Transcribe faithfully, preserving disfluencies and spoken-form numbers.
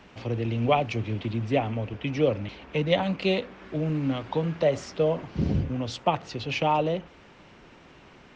del linguaggio che utilizziamo tutti i giorni ed è anche un contesto, uno spazio sociale